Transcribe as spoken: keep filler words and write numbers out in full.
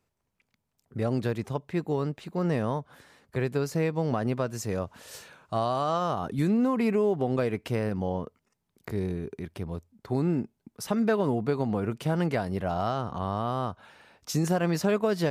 명절이 더 피곤 피곤해요. 그래도 새해 복 많이 받으세요. 아, 윷놀이로 뭔가 이렇게 뭐 그 이렇게 뭐 돈 삼백 원 오백 원 뭐 이렇게 하는 게 아니라 아, 진 사람이 설거지